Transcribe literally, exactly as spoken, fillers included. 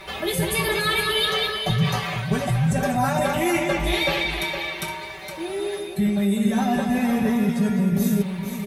बोले सच्चे दरबार की, बोले सच्चे दरबार की कि मैया तेरे चले